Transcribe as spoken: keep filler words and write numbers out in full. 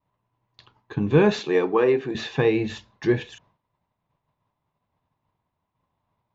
Conversely, a wave whose phase drifts